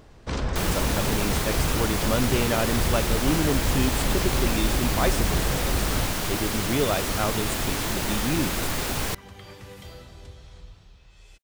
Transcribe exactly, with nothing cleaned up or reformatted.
Some companies exported mundane items like aluminum tubes typically used in bicycle frames. They didn't realize how those tubes would be used.